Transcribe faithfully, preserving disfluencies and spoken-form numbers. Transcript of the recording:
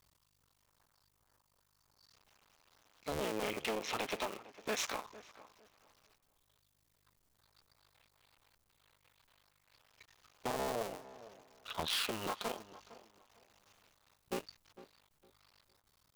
何を勉強されてたんですか？おー、ファッションだと。